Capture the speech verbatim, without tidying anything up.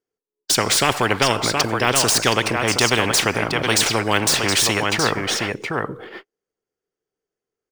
So software development, software I mean, that's development. a skill that can that's pay dividends for them, at least for the ones who see it through.